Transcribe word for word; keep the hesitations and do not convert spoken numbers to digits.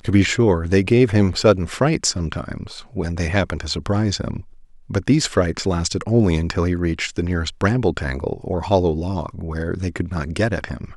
To be sure, they gave him sudden fright sometimes when they happened to surprise him, but these frights lasted only until he reached the nearest bramble tangle or hollow log where they could not get at him.